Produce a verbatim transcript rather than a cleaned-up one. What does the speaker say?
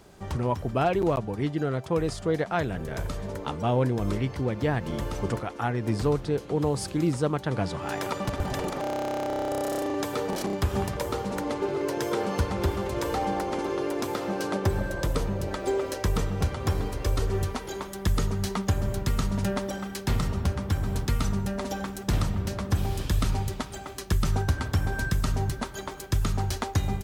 Kuna wakubali wa Aboriginal na Torres Strait Islander ambao ni wamiliki wa jadi kutoka ardhi zote unaosikiliza matangazo haya.